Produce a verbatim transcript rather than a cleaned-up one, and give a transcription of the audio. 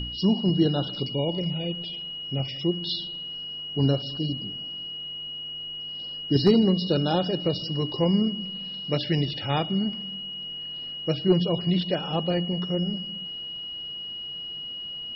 suchen wir nach Geborgenheit, nach Schutz und nach Frieden. Wir sehnen uns danach, etwas zu bekommen, was wir nicht haben, was wir uns auch nicht erarbeiten können.